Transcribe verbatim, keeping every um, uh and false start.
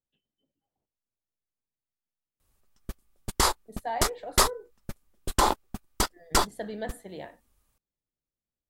لسه عايش اصلا؟ مم. لسه بيمثل يعني؟